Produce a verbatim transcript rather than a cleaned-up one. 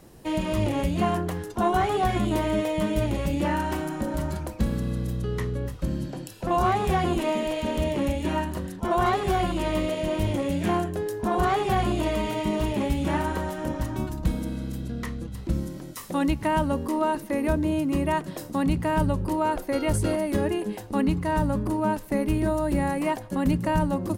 Onika lokua ferio minira, onika lokua feria seyori, onika lokua ferio yaya, onika loku